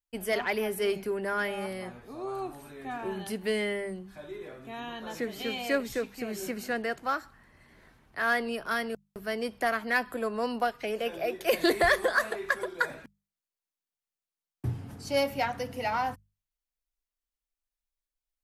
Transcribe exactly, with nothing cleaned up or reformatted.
يتزل عليها زيتونايه وجبن. شوف شوف شوف شوف شوف شوف شلون يطبخ. اني اني وفانيتا راح ناكله من بقي لك اكل. شيف يعطيك العافيه.